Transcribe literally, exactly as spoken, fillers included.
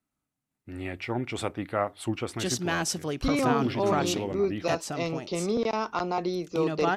niečom, čo sa týka súčasnej situácie. Just massively profound project at some points. You know,